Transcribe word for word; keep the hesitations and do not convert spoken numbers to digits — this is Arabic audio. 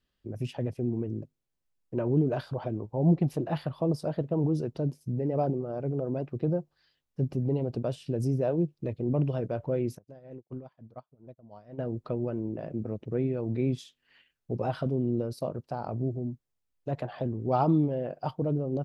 مفيش حاجه فيه ممله، من اوله لاخره حلو. هو ممكن في الاخر خالص، في اخر كام جزء ابتدت الدنيا بعد ما راجنر مات وكده، ابتدت الدنيا ما تبقاش لذيذه قوي، لكن برضه هيبقى كويس. هتلاقي يعني كل واحد راح مملكه معينه وكون امبراطوريه وجيش، وبقى خدوا الصقر بتاع ابوهم. لا كان حلو. وعم اخو راجنر